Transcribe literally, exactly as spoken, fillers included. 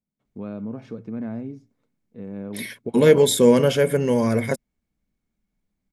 وما اروحش وقت ما انا عايز. آه، و- والله بص، هو انا شايف انه على حسب